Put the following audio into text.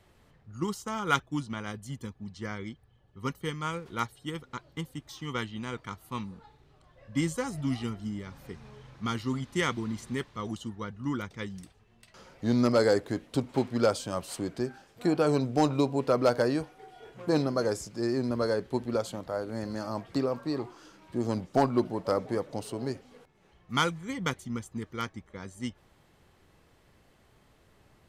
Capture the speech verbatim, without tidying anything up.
L'eau ça la cause maladie tant que diarrhée, ventre fait mal, la fièvre à infection vaginale qu'a femme. Des as de janvier a fait. Majorité abonnés Snap par recevoir de l'eau la caillou. Une bagay que toute population a souhaité que tu aies une bonne l'eau potable la caillou. Une bagay une bagay population t'a mais en pile en pile pour une bonne l'eau potable pour consommer. Malgré bâtiment Snap là écrasé,